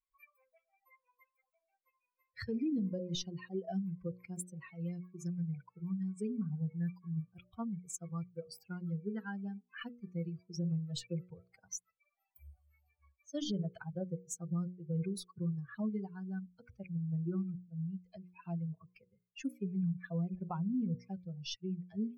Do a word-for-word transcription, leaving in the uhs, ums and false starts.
خلينا نبلش هالحلقة من بودكاست الحياة في زمن الكورونا زي ما عودناكم من أرقام الإصابات بأستراليا والعالم حتى تاريخ وزمن نشر البودكاست. سجلت أعداد الإصابات بفيروس كورونا حول العالم أكثر من مليون وثمانمئة ألف حالة مؤكدة، شوفي منهم حوالي أربعمئة وثلاثة وعشرين ألف